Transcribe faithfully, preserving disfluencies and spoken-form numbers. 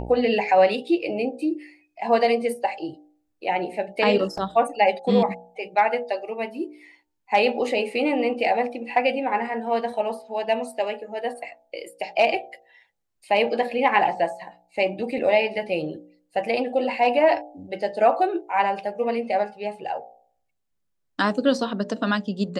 كل اللي حواليكي ان انت هو ده اللي انت تستحقيه يعني. فبالتالي ايوه صح. الاشخاص اللي هيدخلوا مم. حياتك بعد التجربه دي هيبقوا شايفين ان انت قبلتي بالحاجه دي، معناها ان هو ده خلاص، هو ده مستواكي وهو ده استح- استحقاقك، فيبقوا داخلين على اساسها فيدوكي القليل ده تاني، فتلاقي ان كل حاجه بتتراكم على التجربه اللي انت قابلتي بيها في الاول. على فكرة صح، بتفق معاكي جدا.